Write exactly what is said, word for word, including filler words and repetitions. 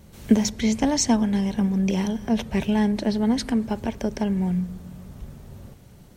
Després de la Segona Guerra Mundial, els parlants es van escampar per tot el món.